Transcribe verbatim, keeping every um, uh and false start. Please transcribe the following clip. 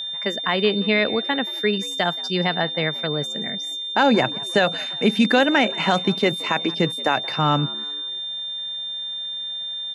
Because I didn't hear it. What kind of free stuff do you have out there for listeners? Oh, yeah. So if you go to my healthy kids happy kids dot com